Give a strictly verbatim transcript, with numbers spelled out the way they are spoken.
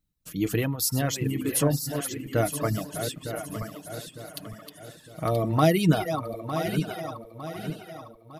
Ефремов с няшным лицом. Так, понятно. А, Марина. Марина.